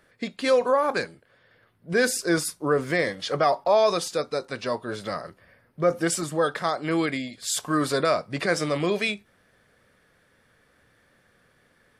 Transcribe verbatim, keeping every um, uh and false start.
He killed Robin. This is revenge about all the stuff that the Joker's done. But this is where continuity screws it up. Because in the movie,